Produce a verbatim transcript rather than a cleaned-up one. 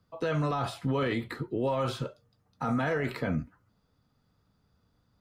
them last week was American.